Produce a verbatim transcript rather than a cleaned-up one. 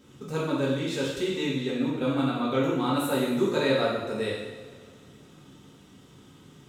ಧರ್ಮದಲ್ಲಿ ಷಷ್ಠೀ ದೇವಿಯನ್ನು ಬ್ರಹ್ಮನ ಮಗಳು ಮಾನಸ ಎಂದೂ ಕರೆಯಲಾಗುತ್ತದೆ.